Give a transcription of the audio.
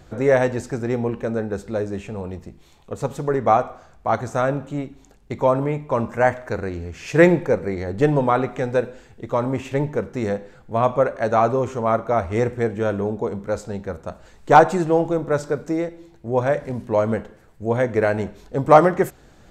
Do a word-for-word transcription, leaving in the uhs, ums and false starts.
दिया है जिसके ज़रिए मुल्क के अंदर इंडस्ट्रियलाइजेशन होनी थी। और सबसे बड़ी बात, पाकिस्तान की इकॉनमी कॉन्ट्रैक्ट कर रही है, श्रिंक कर रही है। जिन ममालिक के अंदर इकॉनमी श्रिंक करती है वहाँ पर एदादो शुमार का हेर फेर जो है लोगों को इम्प्रेस नहीं करता। क्या चीज़ लोगों को इम्प्रेस करती है? वो है एम्प्लॉयमेंट, वो है गिरानी। एम्प्लॉयमेंट के